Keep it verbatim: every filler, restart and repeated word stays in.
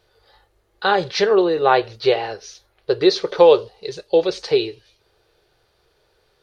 I generally like jazz, but this record is overstated.